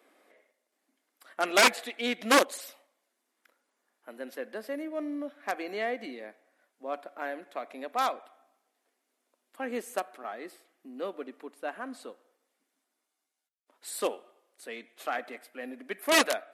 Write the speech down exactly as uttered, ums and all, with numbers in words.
and likes to eat nuts. And then said, does anyone have any idea what I am talking about? For his surprise, nobody puts their hands up. So, so he tried to explain it a bit further.